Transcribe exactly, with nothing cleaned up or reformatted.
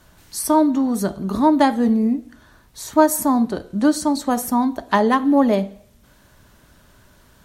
cent douze Grande Avenue, soixante, deux cent soixante à Lamorlaye